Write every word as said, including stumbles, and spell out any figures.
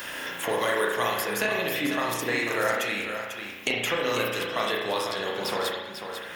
Fort MyWord prompts. I'm sending in a few prompts today that are actually internal if this project wasn't an open source